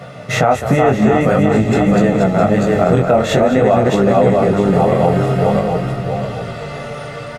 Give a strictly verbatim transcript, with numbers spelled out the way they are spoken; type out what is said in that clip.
ശാസ്ത്രീയ ഒരു കർഷകനെ വാക്കുകളിലേക്ക്